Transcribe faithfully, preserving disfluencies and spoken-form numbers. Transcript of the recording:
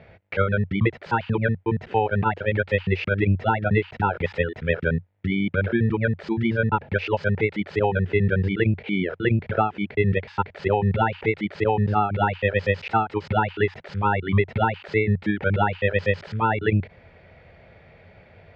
Können die Mitzeichnungen und Vorbeiträge technischer Links leider nicht dargestellt werden. Die Begründungen zu diesen abgeschlossenen Petitionen finden Sie Link hier. Link Grafik Indexaktion gleich Petition La gleich R S S Status gleich List zwei Limit gleich zehn Typen gleich R S S zwei Link.